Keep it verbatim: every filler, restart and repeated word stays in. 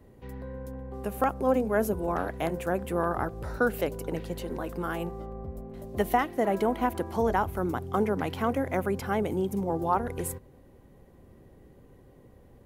The front-loading reservoir and dreg drawer are perfect in a kitchen like mine. The fact that I don't have to pull it out from my, under my counter every time it needs more water is